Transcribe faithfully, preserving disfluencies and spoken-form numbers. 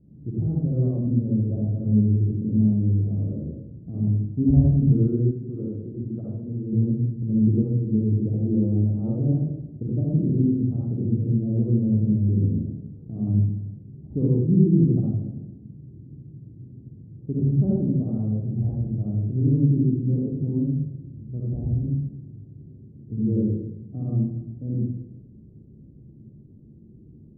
You're kind of better off being at the back of in my opinion already. Um, we have converters sort of instruction it in, and then give us the basic value on out of that. But if that's the image at the top of the page, I wouldn't recommend doing that. Um, so use the top. So the compression file, the caption file, did anyone see this note this morning about captioning? It was great. Um, and